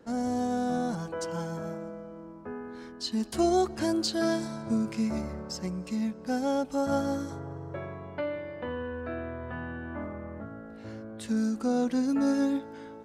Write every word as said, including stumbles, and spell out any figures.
지독한 자욱이 생길까봐 두 걸음을